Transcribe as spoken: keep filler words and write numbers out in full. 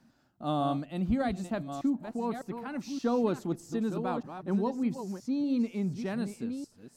Um, and here I just have two quotes to kind of show us what sin is about and what we've seen in Genesis